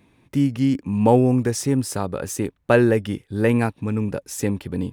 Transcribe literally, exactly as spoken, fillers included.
ꯇꯤꯒꯤ ꯃꯑꯣꯡꯗ ꯁꯦꯝ ꯁꯥꯕ ꯑꯁꯤ ꯄꯜꯂꯒꯤ ꯂꯩꯉꯥꯛ ꯃꯅꯨꯡꯗ ꯁꯦꯝꯈꯤꯕꯅꯤ꯫